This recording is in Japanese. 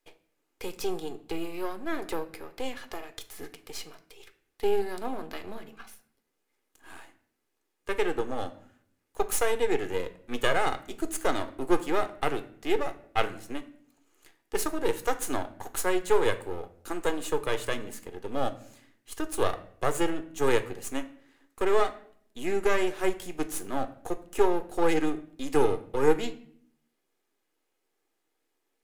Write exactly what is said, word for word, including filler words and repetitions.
低賃金というような状況で働き続けてしまっているというような問題もあります。はい、だけれども国際レベルで見たらいくつかの動きはあるって言えばあるんですね。でそこでふたつの国際条約を簡単に紹介したいんですけれども、ひとつはバゼル条約ですね。これは有害廃棄物の国境を越える移動および